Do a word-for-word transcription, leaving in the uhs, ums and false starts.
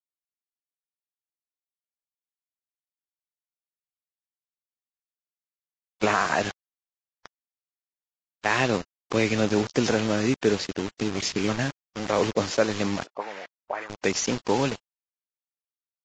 Claro, claro. Puede que no te guste el Real Madrid, pero si te gusta el Barcelona, Raúl González le marcó como cuarenta y cinco goles.